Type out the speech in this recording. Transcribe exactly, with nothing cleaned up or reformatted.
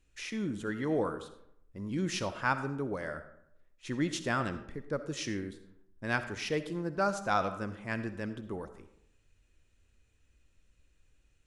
Shoes are yours, and you shall have them to wear." She reached down and picked up the shoes, and after shaking the dust out of them, handed them to Dorothy.